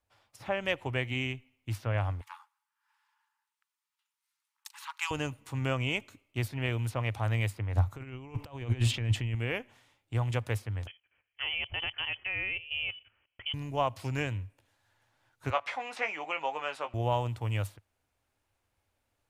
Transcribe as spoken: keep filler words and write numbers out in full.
삶의 고백이 있어야 합니다. 삭개오는 분명히 예수님의 음성에 반응했습니다. 그를 의롭다고 여겨주시는 주님을 영접했습니다. 빈과 부는 그가 평생 욕을 먹으면서 모아온 돈이었습니다.